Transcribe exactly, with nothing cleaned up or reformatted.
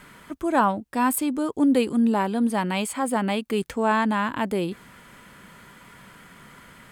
नखरफोराव गासैबो उन्दै उनला लोमजानाय साजानाय गैथ'आ ना आदै?